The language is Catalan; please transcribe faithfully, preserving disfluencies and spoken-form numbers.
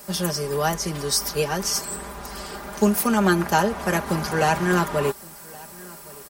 residuals industrials, punt fonamental per a controlar-ne la qualitat.